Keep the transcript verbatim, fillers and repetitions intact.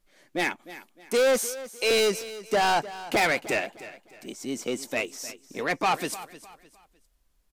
Now, this is the character. This is his face. You rip off his...